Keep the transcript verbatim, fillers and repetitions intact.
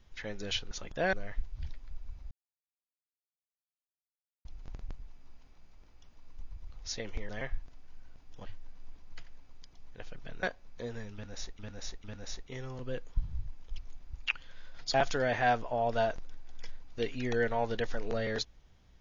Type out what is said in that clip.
transitions like that there. Same here and there. And if I bend that, and then bend this, bend this, bend this in a little bit. So after I have all that, the ear and all the different layers